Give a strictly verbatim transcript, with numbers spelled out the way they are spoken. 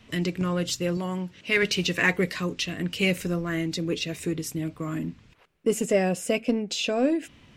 and acknowledge their long heritage of agriculture and care for the land in which our food is now grown. This is our second show.